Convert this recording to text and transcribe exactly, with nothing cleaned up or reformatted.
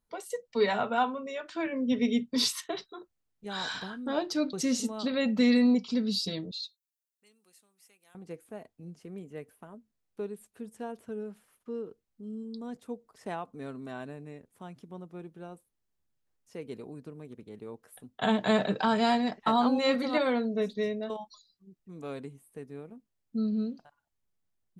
basit bu ya, ben bunu yaparım gibi gitmiştim. Ya ben Ha, çok çeşitli başıma ve derinlikli bir şeymiş. benim başıma bir şey gelmeyecekse, linç yemeyeceksem böyle spiritüel tarafına çok şey yapmıyorum yani. Hani sanki bana böyle biraz şey geliyor, uydurma gibi geliyor o kısım. E, e, a- yani Yani ama muhtemelen anlayabiliyorum içinde dediğini. olmadığım için böyle hissediyorum. Hı hı.